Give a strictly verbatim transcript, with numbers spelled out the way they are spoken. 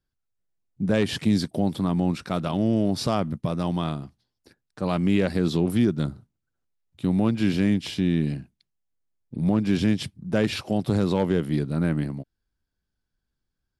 dez, quinze conto na mão de cada um, sabe? Para dar uma aquela meia resolvida. Que um monte de gente, um monte de gente, dez conto resolve a vida, né, meu irmão?